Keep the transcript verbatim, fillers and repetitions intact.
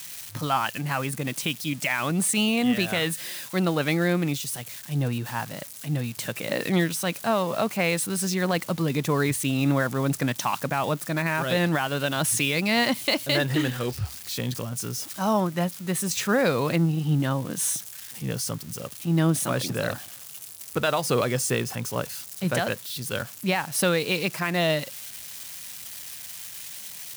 plot and how he's going to take you down scene yeah. because we're in the living room and he's just like, I know you have it. I know you took it. And you're just like, oh, okay. So this is your like obligatory scene where everyone's going to talk about what's going to happen right. rather than us seeing it. And then him and Hope exchange glances. Oh, that's, this is true. And he knows. He knows something's up. He knows something's Why is she there? Up. But that also, I guess, saves Hank's life. The it fact does. That she's there. Yeah. So it, it kind of...